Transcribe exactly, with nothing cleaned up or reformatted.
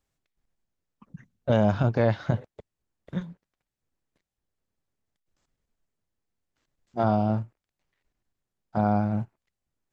Ờ, ok. Ờ, ờ,